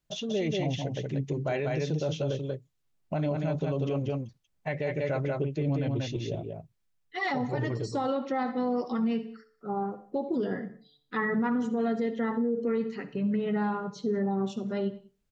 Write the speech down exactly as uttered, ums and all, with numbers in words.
আসলে এই সমস্যাটা, কিন্তু বাইরের দেশে তো আসলে মানে ওখানে তো লোকজন একা একা ট্রাভেল করতেই মানে বেশি। হ্যাঁ, ওখানে তো সলো ট্রাভেল অনেক পপুলার, আর মানুষ বলা যায় ট্রাভেলের উপরেই থাকে, মেয়েরা ছেলেরা সবাই